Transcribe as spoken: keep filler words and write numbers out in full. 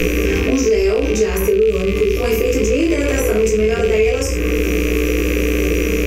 Um gel de ácido hialurônico com efeito de hidratação e de melhora da elas